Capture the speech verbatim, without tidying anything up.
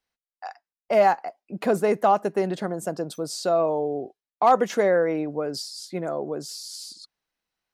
because they thought that the indeterminate sentence was so arbitrary, was, you know, was